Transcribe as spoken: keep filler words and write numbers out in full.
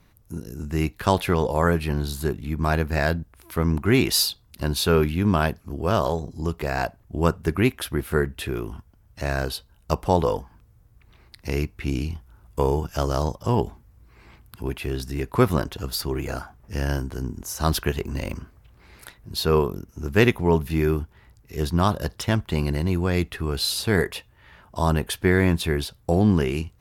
the cultural origins that you might have had from Greece. And so you might well look at what the Greeks referred to as Apollo, A P O L L O, which is the equivalent of Surya in the Sanskritic name. And so the Vedic worldview is not attempting in any way to assert on experiencers only